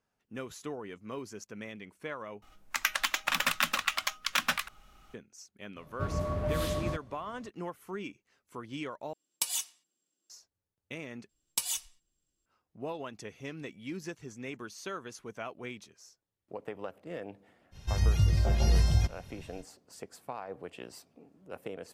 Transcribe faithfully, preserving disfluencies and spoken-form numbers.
No story of Moses demanding Pharaoh. In the verse, there is neither bond nor free, for ye are all. And woe unto him that useth his neighbor's service without wages. What they've left in are verses such as Ephesians six five, which is the famous